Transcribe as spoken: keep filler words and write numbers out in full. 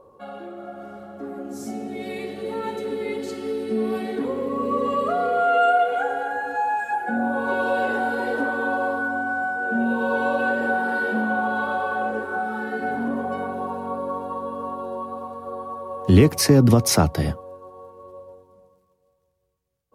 Лекция двадцатая.